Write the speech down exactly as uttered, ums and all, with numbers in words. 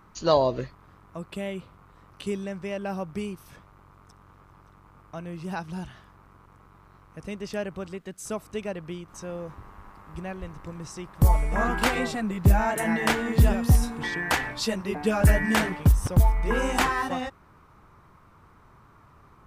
Slav. Okej. Okay. Killen ville ha beef. Och nu jävlar. Jag tänkte köra på ett litet softigare beat, så gnäll inte på musikval. Okej, okay, känn dig döda nu. Yes. Känn dig döda nu. Det här är